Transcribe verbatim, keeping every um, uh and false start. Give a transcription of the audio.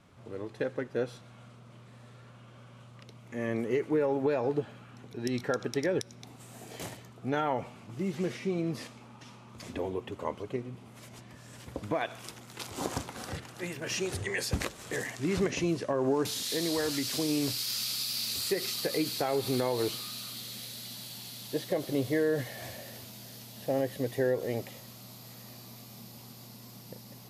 a little tip like this, and it will weld the carpet together. Now, these machines don't look too complicated, but these machines, give me a second here, these machines are worth anywhere between six to eight thousand dollars. This company here, Sonix Material Incorporated.